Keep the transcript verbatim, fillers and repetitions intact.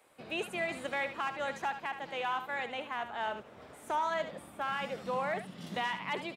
V-Series is a very popular truck cap that they offer, and they have um, solid side doors that, as you